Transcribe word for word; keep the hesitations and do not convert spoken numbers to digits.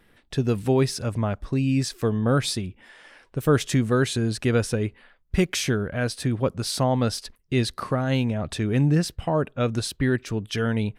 to the voice of my pleas for mercy. The first two verses give us a picture as to what the psalmist is crying out to. In this part of the spiritual journey,